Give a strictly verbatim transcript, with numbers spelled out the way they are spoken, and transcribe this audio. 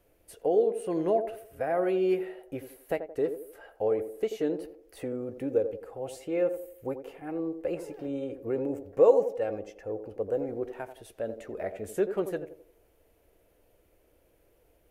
It's also not very effective or efficient to do that, because here we can basically remove both damage tokens, but then we would have to spend two actions. Still considered